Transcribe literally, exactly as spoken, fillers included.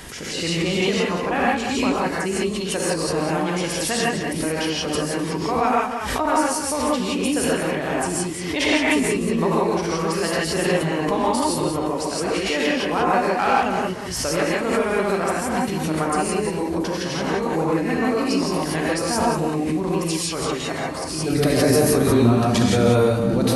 Przedsięwzięcie ma poprawić klimat akcyjny i zagospodarowania przestrzenne historycznego centrum Żukowa oraz stworzyć miejsca do rekreacji. Mieszkańcy gminy mogą już korzystać z terenu pomostu do powstałych ścieżek, ławek, altan, stojaku rowerowego oraz stacji informacyjnego uczyszczonego, głębionego i wzmocnionego stawu, burmistrz Wojciech Siakowski.